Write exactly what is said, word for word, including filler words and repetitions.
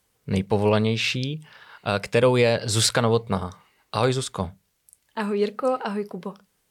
nejpovolanější, kterou je Zuzka Novotná. Ahoj Zuzko. Ahoj Jirko, ahoj Kubo.